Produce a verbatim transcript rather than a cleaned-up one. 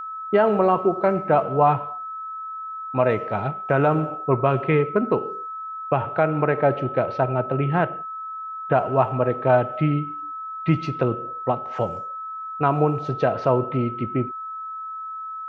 yang melakukan dakwah mereka dalam berbagai bentuk. Bahkan mereka juga sangat terlihat dakwah mereka di digital platform. Namun sejak Saudi dipimpin